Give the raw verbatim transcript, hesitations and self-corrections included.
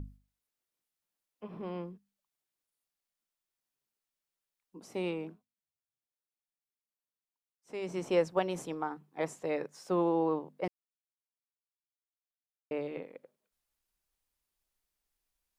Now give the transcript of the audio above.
Ujú. Sí, sí, sí, sí, es buenísima. Este, su, eh,